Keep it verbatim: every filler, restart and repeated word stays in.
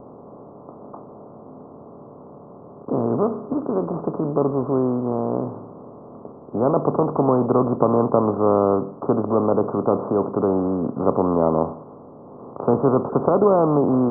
No, w jakiejś takiej bardzo złej... Nie. Ja na początku mojej drogi pamiętam, że kiedyś byłem na rekrutacji, o której zapomniano. W sensie, że przeszedłem i